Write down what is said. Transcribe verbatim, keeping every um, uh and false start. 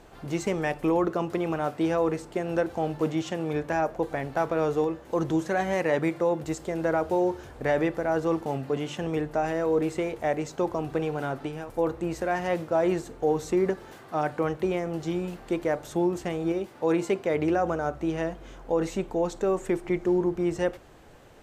जिसे मैक्लोड कंपनी बनाती है और इसके अंदर कॉम्पोजिशन मिलता है आपको पेंटापराजोल। और दूसरा है रेबिटॉप जिसके अंदर आपको रेबिपराजोल कॉम्पोजिशन मिलता है और इसे एरिस्टो कंपनी बनाती है। और तीसरा है गाइज ओसिड ट्वेंटी एम जी के कैप्सूल्स हैं ये और इसे कैडिला बनाती है और इसकी कॉस्ट फिफ्टी टू रुपीज़ है।